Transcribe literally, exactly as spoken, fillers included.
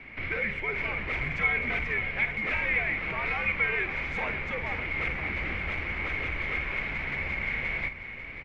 একটাই